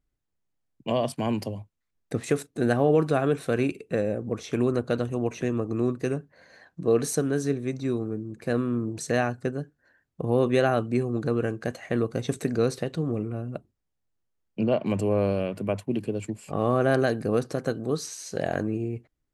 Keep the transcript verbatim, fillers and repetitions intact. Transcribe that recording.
اه اسمع عنه طبعا. طب شفت ده هو برضو عامل فريق آه، برشلونة كده، هو برشلونة مجنون كده. هو لسه منزل فيديو من كام ساعة كده وهو بيلعب بيهم وجاب رانكات حلوة كده. شفت الجواز بتاعتهم ولا لأ؟ لا ما تو- تبعتهولي كده اشوف. اه لا لا، الجواز بتاعتك بص يعني